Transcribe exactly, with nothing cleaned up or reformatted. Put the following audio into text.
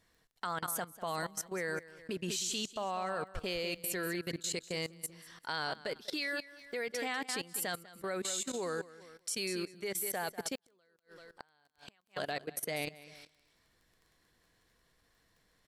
on some farms where maybe sheep are, or pigs, or even chickens. Uh, but here they're attaching some brochure to this uh, particular uh, pamphlet, I would say.